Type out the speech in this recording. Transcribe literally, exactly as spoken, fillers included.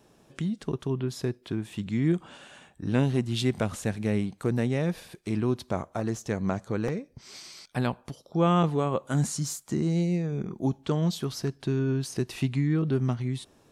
Autour de cette figure, l'un rédigé par Sergueï Konaïev et l'autre par Alistair Macaulay. Alors pourquoi avoir insisté autant sur cette, cette figure de Marius ?